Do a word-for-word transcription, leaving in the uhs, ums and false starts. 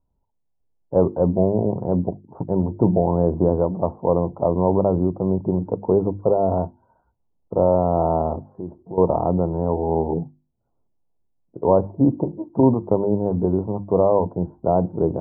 É, é bom, é bom, é muito bom, né, viajar para fora, no caso, no Brasil também tem muita coisa para para ser explorada, né? O, eu acho que tem de tudo também, né? Beleza natural, tem cidades legais.